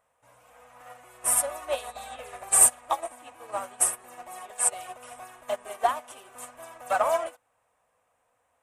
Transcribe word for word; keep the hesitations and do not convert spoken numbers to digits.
so many years, all people are listening to music and they like it, but only